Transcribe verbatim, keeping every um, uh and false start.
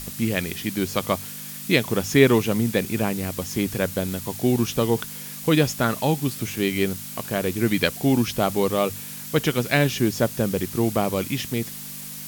a pihenés időszaka. Ilyenkor a szélrózsa minden irányába szétrebbennek a kórustagok, hogy aztán augusztus végén, akár egy rövidebb kórustáborral, vagy csak az első szeptemberi próbával ismét